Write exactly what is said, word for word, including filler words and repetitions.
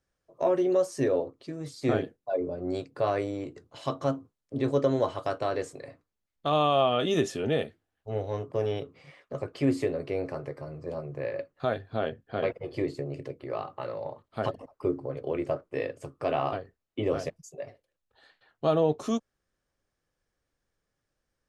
ありますよ。九州自はい。体はにかい、博、両方ともまあ博多ですね。ああ、いいですよね。もう本当に、なんか九州の玄関って感じなんで、はい、はい、はい、毎回九州に行くときは、あの、はい、博多空港に降り立って、そこからはい、移動してはい。ますね。あの、空